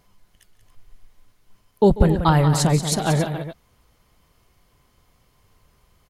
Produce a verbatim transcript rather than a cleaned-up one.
Open iron sights are